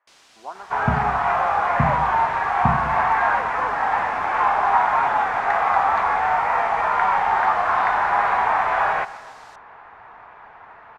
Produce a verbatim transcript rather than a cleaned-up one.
One of